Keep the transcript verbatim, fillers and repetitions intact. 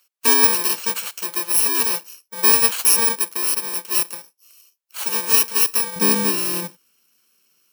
Этнографические древние были самым популярным ответом. Среди ответов были